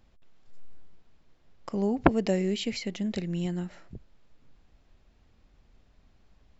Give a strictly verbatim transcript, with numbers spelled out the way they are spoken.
клуб выдающихся джентльменов